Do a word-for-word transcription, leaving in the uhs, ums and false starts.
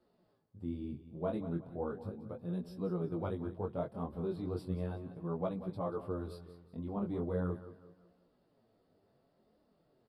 the wedding report, and it's literally the wedding report dot com. For those of you listening in who are wedding photographers and you want to be aware of